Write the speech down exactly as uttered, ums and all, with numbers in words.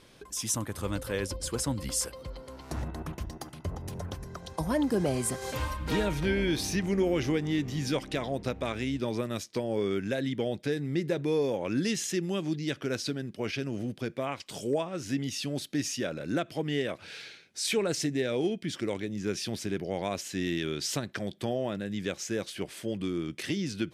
six cent quatre-vingt-treize soixante-dix. Juan Gomez. Bienvenue, si vous nous rejoignez, dix heures quarante à Paris, dans un instant euh, la libre antenne. Mais d'abord, laissez-moi vous dire que la semaine prochaine, on vous prépare trois émissions spéciales. La première sur la C D A O, puisque l'organisation célébrera ses cinquante ans, un anniversaire sur fond de crise de